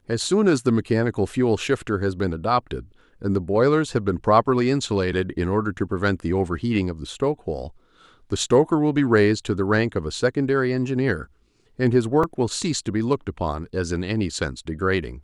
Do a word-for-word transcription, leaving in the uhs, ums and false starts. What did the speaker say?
As soon as the mechanical fuel shifter has been adopted, and the boilers have been properly insulated in order to prevent the overheating of the stoke hole, the stoker will be raised to the rank of a secondary engineer, and his work will cease to be looked upon as in any sense degrading.